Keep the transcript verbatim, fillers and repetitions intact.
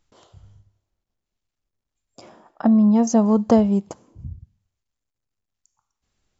а меня зовут давид